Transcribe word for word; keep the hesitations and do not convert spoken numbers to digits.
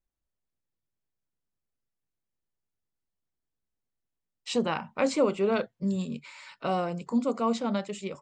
是的，而且我觉得你，呃，你工作高效呢，就是也